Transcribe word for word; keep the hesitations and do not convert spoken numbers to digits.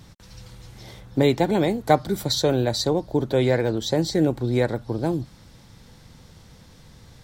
Veritablement cap professor en la seua curta o llarga docència no podia recordar un